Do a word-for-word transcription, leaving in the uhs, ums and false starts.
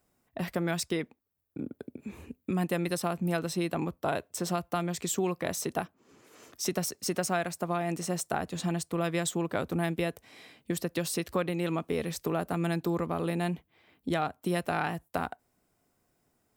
ehkä myöskin, mä en tiedä mitä sä oot mieltä siitä, mutta että se saattaa myöskin sulkea sitä, sitä, sitä sairastavaa entisestään, että jos hänestä tulee vielä sulkeutuneempi, että just, että jos siitä kodin ilmapiiristä tulee tämmöinen turvallinen ja tietää, että